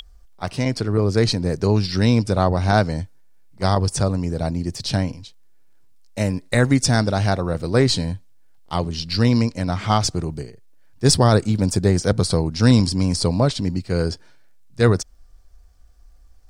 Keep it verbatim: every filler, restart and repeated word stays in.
I came to the realization that those dreams that I was having, God was telling me that I needed to change. And every time that I had a revelation, I was dreaming in a hospital bed. This is why even today's episode, dreams, means so much to me, because there were